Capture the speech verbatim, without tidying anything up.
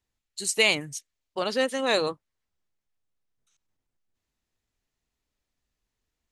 Just Dance. ¿Conoces ese juego?